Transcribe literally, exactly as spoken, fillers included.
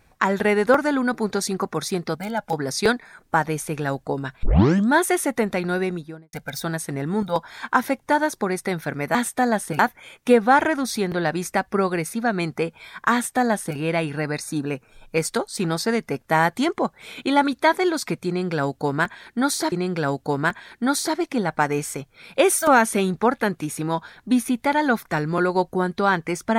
Alrededor del uno punto cinco por ciento de la población padece glaucoma. Más de setenta y nueve millones de personas en el mundo afectadas por esta enfermedad hasta la edad que va reduciendo la vista progresivamente hasta la ceguera irreversible. Esto si no se detecta a tiempo. Y la mitad de los que tienen glaucoma no sabe, tienen glaucoma, no sabe que la padece. Eso hace importantísimo visitar al oftalmólogo cuanto antes para